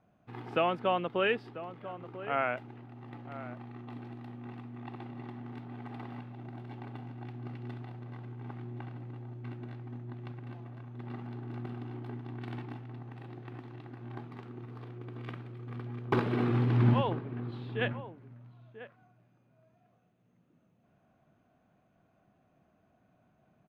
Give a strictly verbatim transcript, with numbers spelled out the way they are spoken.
Someone's calling the police? Someone's calling the police? Alright. Alright. Holy shit. Holy shit.